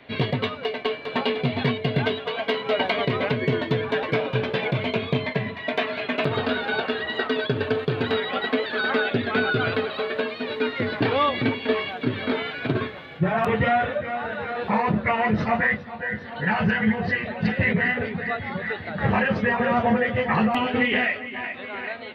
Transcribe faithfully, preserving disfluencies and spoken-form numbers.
राजन UC जीते हुए भारत में हमारा मुंबई के हालात भी है।